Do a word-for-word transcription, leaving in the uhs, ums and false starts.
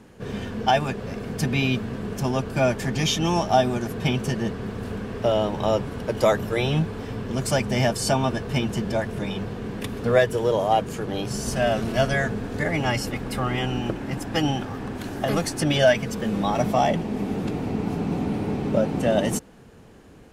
I would, to be, to look uh, traditional, I would have painted it um, a, a dark green. It looks like they have some of it painted dark green. The red's a little odd for me. It's uh, another very nice Victorian. It's been, it looks to me like it's been modified, but uh, it's